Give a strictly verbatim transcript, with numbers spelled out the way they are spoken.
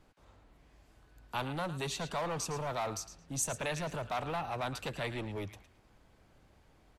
Anna deixa caure els seus regals i s'apressa a atrapar-la abans que caigui el buit.